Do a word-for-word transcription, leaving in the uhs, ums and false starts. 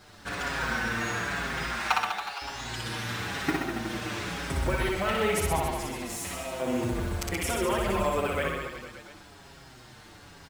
When we plan these parties, um, it's unlike a lot of the